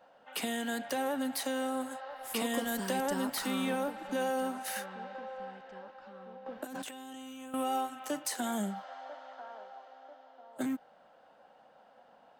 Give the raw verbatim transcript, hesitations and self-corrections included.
Can I dive into, can I dive into your love? I'm drowning you all the time. I'm